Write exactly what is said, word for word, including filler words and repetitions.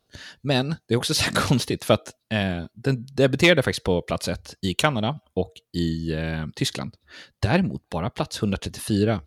Men det är också så här konstigt för att eh, den debuterade faktiskt på plats ett i Kanada och i eh, Tyskland. Däremot bara plats etthundratrettiofyra